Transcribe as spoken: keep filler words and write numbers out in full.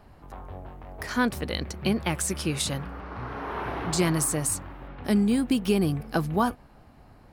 confident in execution. Genesis, a new beginning of what